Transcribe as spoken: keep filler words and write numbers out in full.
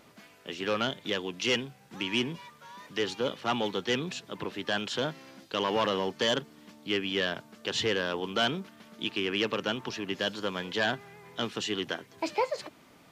A Girona hi ha hagut gent vivint des de fa molt de temps, aprofitant-se que a la vora del Ter hi havia cacera abundant i que hi havia, per tant, possibilitats de menjar amb facilitat. Estàs